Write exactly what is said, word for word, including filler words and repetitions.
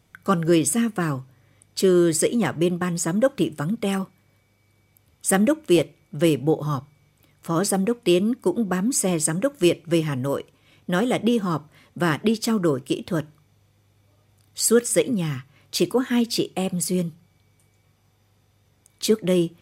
còn người ra vào, trừ dãy nhà bên ban giám đốc thì vắng teo. Giám đốc Việt về bộ họp, Phó Giám đốc Tiến cũng bám xe Giám đốc Việt về Hà Nội, nói là đi họp và đi trao đổi kỹ thuật. Suốt dãy nhà chỉ có hai chị em Duyên. Trước đây,